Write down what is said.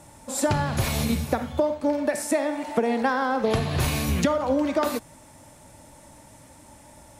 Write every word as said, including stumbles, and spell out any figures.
Ni tampoco un desenfrenado. Yo lo único que